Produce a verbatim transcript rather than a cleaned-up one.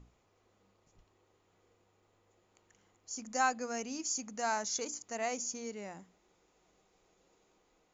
всегда говори всегда шесть вторая серия